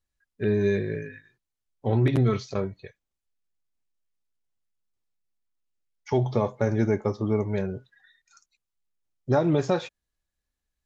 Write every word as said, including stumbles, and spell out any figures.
Ee, Onu bilmiyoruz tabii ki. Çok tuhaf, bence de katılıyorum yani. Yani mesela